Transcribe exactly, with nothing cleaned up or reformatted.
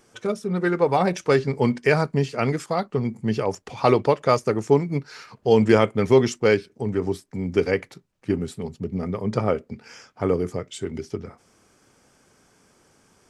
Podcast und 'ne Welle über Wahrheit sprechen. Und er hat mich angefragt und mich auf p Hallo Podcaster gefunden und wir hatten ein Vorgespräch und wir wussten direkt, wir müssen uns miteinander unterhalten. Hallo Rifat, schön bist du da.